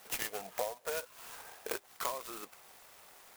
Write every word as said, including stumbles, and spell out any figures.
if you even bump it, it causes